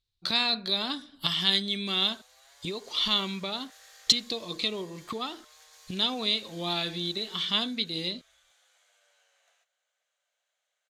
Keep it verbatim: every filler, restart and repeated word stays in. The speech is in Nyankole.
nkaaga ahanyuma y'okuhamba Tito Okello Lutwa nawe wabiire ahambire